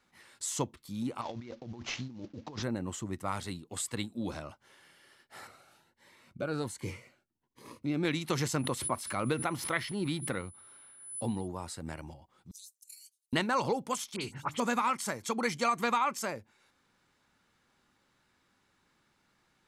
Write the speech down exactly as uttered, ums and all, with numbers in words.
Soptí a obě obočí mu u kořene nosu vytvářejí ostrý úhel. Berezovsky, je mi líto, že jsem to spackal. Byl tam strašný vítr. Omlouvá se Mermo. Nemel hlouposti! A to ve válce! Co budeš dělat ve válce?